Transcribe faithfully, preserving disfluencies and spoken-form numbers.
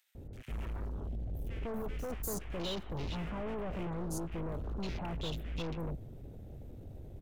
For your first installation, I highly recommend using a pre-packaged version of